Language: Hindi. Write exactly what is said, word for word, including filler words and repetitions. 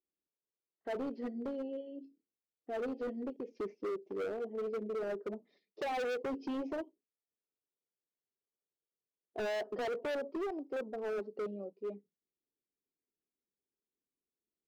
हरी झंडी, हरी झंडी किस चीज की होती है? हरी झंडी लगा करो, क्या ये कोई चीज है? घर पे होती है मतलब बाहर कहीं होती है?